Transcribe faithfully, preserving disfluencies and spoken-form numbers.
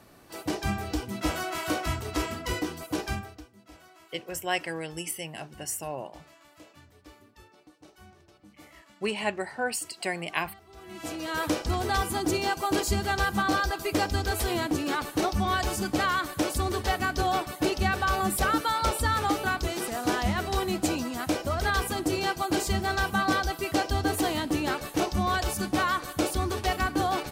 It was like a releasing of the soul. We had rehearsed during the afternoon.